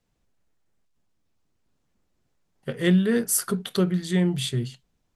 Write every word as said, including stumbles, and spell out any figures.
Ya elle sıkıp tutabileceğim bir şey.